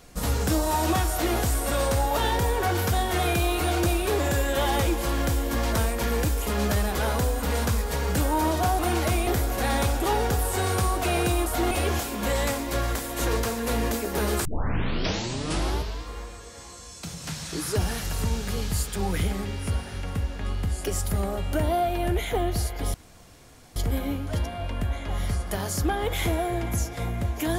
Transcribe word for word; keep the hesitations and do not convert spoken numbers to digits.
Sag, wo gehst du hin? Gehst vorbei und hörst dich nicht, dass mein Herz